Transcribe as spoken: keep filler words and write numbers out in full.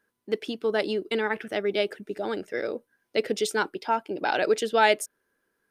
the people that you interact with every day could be going through. They could just not be talking about it, which is why it's